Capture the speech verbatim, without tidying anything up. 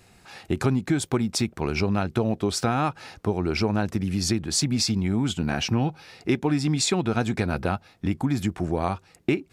et chroniqueuse politique pour le journal Toronto Star, pour le journal télévisé de C B C News, de National, et pour les émissions de Radio-Canada, Les coulisses du pouvoir et